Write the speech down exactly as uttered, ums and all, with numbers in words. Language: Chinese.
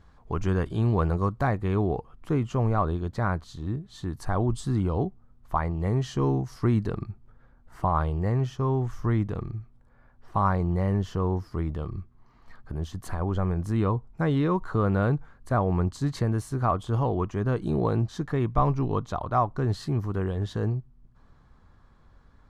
我觉得英文能够带给我最重要的一个价值是财务自由 financial freedom financial freedom financial freedom 可能是财务上面的自由，那也有可能在我们之前的思考之后，我觉得英文是可以帮助我找到更幸福的人生。